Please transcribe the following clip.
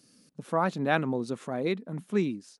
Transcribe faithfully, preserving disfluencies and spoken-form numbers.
The frightened animal is afraid and flees.